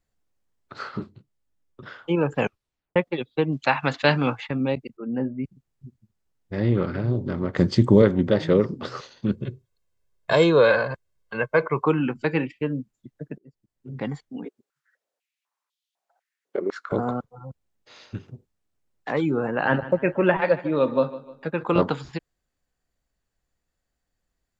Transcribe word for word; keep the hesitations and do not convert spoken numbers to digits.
ايوه فاهم. فاكر الفيلم بتاع احمد فهمي وهشام ماجد والناس دي؟ ايوه، ها لما كان شيكو واقف بيبيع شاورما. ايوه، انا فاكره كله، فاكر الفيلم مش فاكر اسمه، كان اسمه ايه؟ خميس كاكا. آه. ايوه، لا انا فاكر كل حاجه فيه والله، فاكر كل طب التفاصيل.